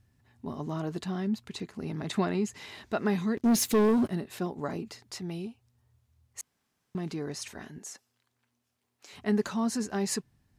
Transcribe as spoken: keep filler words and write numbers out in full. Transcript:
well, a lot of the times, particularly in my twenties, but my heart was full and it felt right to me. My dearest friends, and the causes I support